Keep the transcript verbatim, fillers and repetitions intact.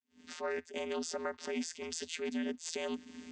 for its annual summer play scheme situated at Stanley.